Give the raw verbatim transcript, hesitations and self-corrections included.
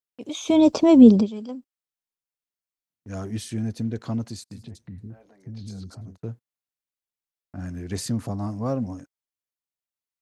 Üst yönetime bildirelim. Ya üst yönetimde kanıt isteyecek. Nereden getireceğiz kanıtı? Yani resim falan var mı?